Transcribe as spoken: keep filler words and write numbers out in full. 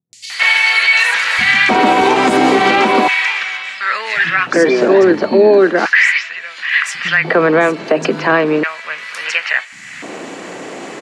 There's old, old rockers, you know. It's like coming around back in time, you know, when, when you get to that